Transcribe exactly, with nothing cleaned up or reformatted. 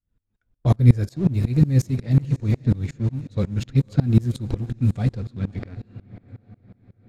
Organisationen, die regelmäßig ähnliche Projekte durchführen, sollten bestrebt sein, diese zu Produkten weiterzuentwickeln.